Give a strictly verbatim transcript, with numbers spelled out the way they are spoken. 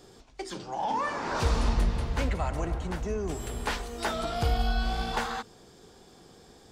It's wrong? Think about what it can do.